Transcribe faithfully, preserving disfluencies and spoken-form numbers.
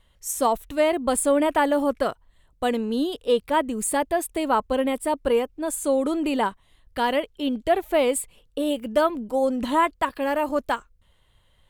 Software बसवण्यात आलं होतं, पण मी एका दिवसातच ते वापरण्याचा प्रयत्न सोडून दिला कारण इंटरफेस एकदम गोंधळात टाकणारा होता.